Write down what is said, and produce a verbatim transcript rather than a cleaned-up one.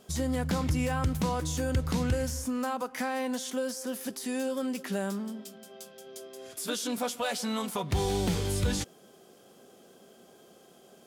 Virginia kommt die Antwort, schöne Kulissen, aber keine Schlüssel für Türen, die klemmen. Zwischen Versprechen und Verbot, zwischen